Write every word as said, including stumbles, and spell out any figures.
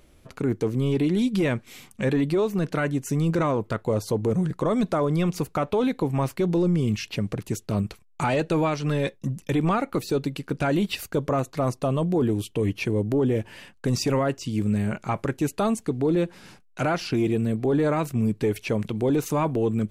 открыто. В ней религия, религиозная традиция не играла такой особой роли. Кроме того, немцев-католиков в Москве было меньше, чем протестантов. А это важная ремарка, все-таки католическое пространство, оно более устойчивое, более консервативное, а протестантское более расширенное, более размытое в чем-то, более свободное.